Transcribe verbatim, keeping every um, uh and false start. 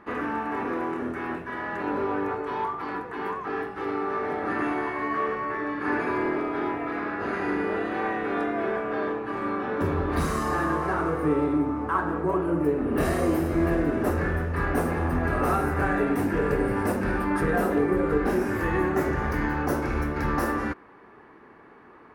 I'm wondering lately, I'm tell me where it is.